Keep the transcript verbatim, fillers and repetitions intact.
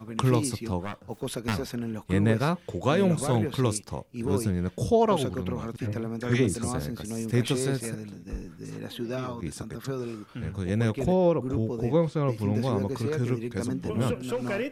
클러스터가 아, 얘네가 고가용성 클러스터, 그래서 얘네 코어라고 부르는 거 그게 있었어요. 그러니까 스테이터스 그게 있었겠죠. 네, 얘네가 코어 고, 고가용성이라고 부르는 거 아마 그렇게 계속 보면